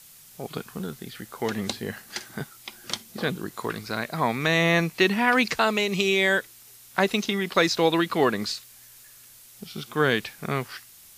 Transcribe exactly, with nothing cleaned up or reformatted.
Hold it. What are these recordings here? These aren't the recordings I... Oh, man. Did Harry come in here? I think he replaced all the recordings. This is great. Oh,